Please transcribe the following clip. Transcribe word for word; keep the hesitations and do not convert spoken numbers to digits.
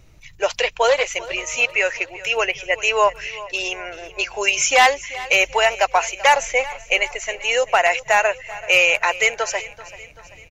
los tres poderes, en principio, ejecutivo, legislativo y, y judicial, eh, puedan capacitarse en este sentido para estar eh, atentos a